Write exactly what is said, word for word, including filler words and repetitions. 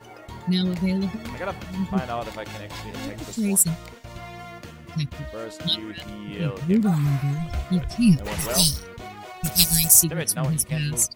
Now available. I gotta find out if I can actually attack this one. First, you heal him. You can't. That went well. Damn it, now he can't move